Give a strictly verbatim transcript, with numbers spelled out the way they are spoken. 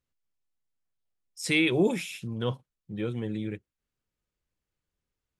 Sí, uy, no, Dios me libre.